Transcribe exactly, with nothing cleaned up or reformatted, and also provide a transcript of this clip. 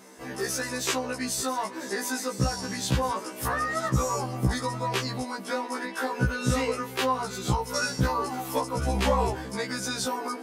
This ain't a song to be sung, this is a block to be spun. Friends go, we gon' go evil and done when it come to the love of the funds. It's all for the dough, fuck up a roll, niggas is home.